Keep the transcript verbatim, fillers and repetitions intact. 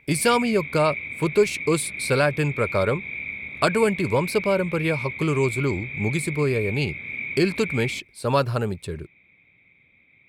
ఇసామి యొక్క ఫుతుహ్ ఉస్ సలాటిన్ ప్రకారం, అటువంటి వంశపారంపర్య హక్కుల రోజులు ముగిసిపోయాయని ఇల్తుట్మిష్ సమాధానమిచ్చాడు.